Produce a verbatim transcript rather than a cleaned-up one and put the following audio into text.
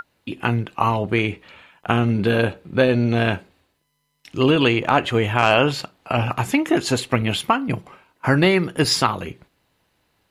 and I'll be, and uh, then uh, Lily actually has, uh, I think it's a Springer Spaniel. Her name is Sally.